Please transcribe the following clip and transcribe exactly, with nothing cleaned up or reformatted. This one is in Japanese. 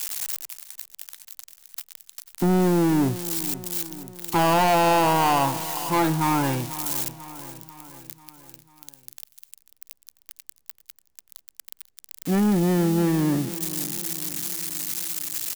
うん。ああ、はいはい。うんうんうん。